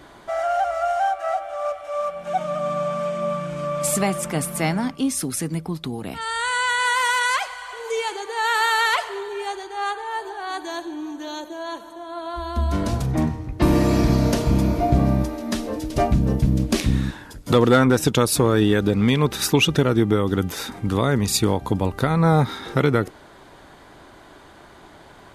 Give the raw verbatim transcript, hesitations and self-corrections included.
Svetska scena i susedne kulture. Dobar dan, deset časova i jedan minut. Slušate Radio Beograd dva, emisiju Oko Balkana. Redaktor